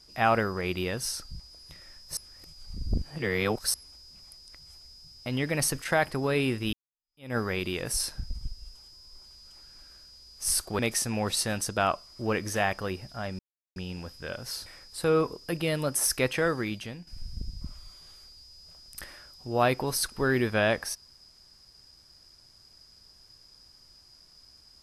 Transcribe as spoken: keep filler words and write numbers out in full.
outer radius, and you're going to subtract away the inner radius. Square makes some more sense about what exactly I mean with this. So again, let's sketch our region. Y equals square root of x